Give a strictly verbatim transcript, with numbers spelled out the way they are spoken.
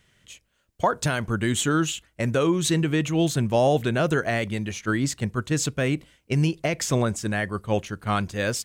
Part-time producers and those individuals involved in other ag industries can participate in the Excellence in Agriculture contest